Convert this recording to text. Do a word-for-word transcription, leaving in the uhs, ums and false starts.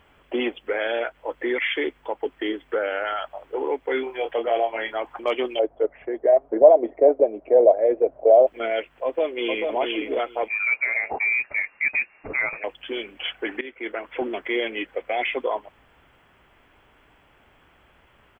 tízbe a térség, kapott tízbe az Európai Unió tagállamainak nagyon nagy többsége. Valamit kezdeni kell a helyzettel, mert az, ami a másik világnak tűnt, hogy békében fognak élni itt a társadalmak,